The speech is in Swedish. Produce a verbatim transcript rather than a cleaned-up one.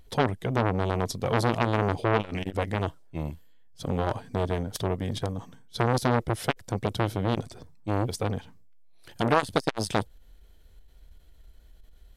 torkade de eller något sånt där. Och sen alla de här hålen i väggarna. Mm. Som var nere i den stora vinkällaren. Så det måste vara perfekt temperatur för vinet. Mm. Just där nere. Ja, men det var speciellt slott.